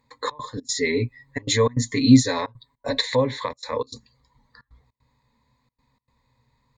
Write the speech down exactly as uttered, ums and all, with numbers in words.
Kochelsee and joins the Isar at Wolfratshausen.